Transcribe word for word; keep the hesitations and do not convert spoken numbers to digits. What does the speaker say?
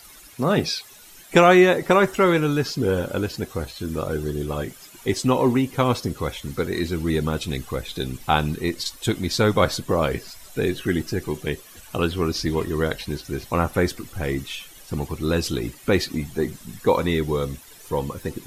Nice. Can I uh, can I throw in a listener a listener question that I really liked? It's not a recasting question, but it is a reimagining question, and it took me so by surprise that it's really tickled me. And I just want to see what your reaction is to this. On our Facebook page, someone called Leslie, basically they got an earworm from, I think,